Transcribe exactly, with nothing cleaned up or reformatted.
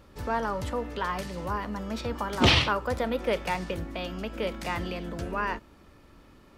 ว่าเราโชคร้ายหรือว่ามันไม่ใช่เพราะเราเราก็จะไม่เกิดการเปลี่ยนแปลงไม่เกิดการเรียนรู้ว่า